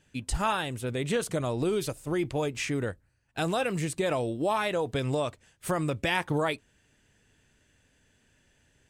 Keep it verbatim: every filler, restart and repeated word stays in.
times are they just going to lose a three-point shooter and let him just get a wide-open look from the back right?